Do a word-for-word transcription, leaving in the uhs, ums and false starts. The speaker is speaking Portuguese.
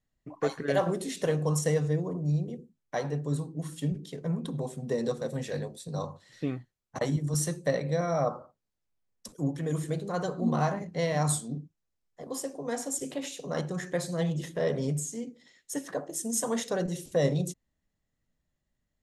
Pode Aí era crer. muito estranho quando você ia ver o anime, aí depois o, o filme, que é muito bom o filme The End of Evangelion, por sinal. Sim. Aí você pega o primeiro filme, do nada, o mar é azul. Aí você começa a se questionar, e tem uns personagens diferentes, e você fica pensando, se é uma história diferente,